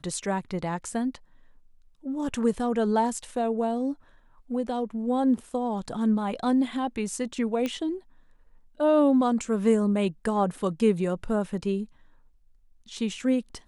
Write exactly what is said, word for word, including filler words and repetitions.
distracted accent. "What, without a last farewell? Without one thought on my unhappy situation? Oh, Montraville, may God forgive your perfidy!" She shrieked